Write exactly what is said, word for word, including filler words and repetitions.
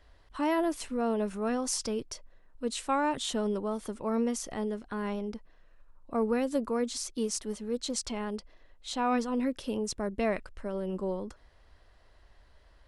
high on a throne of royal state, which far outshone the wealth of Ormus and of Ind, or where the gorgeous East with richest hand showers on her kings barbaric pearl and gold.